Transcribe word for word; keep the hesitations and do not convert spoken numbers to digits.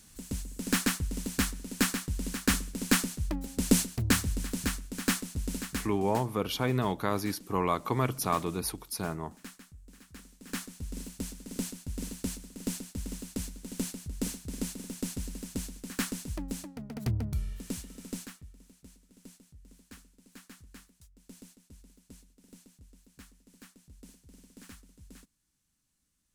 Pluo verŝajne okazis pro la komercado de sukceno.